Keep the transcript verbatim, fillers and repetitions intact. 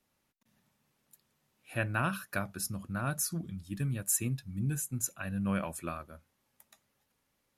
Hernach gab es noch nahezu in jedem Jahrzehnt mindestens eine Neuauflage.